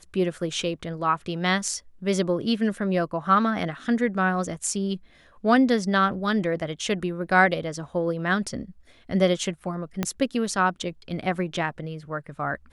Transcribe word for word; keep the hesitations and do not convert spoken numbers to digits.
Its beautifully shaped and lofty mass, visible even from Yokohama and a hundred miles at sea, one does not wonder that it should be regarded as a holy mountain, and that it should form a conspicuous object in every Japanese work of art.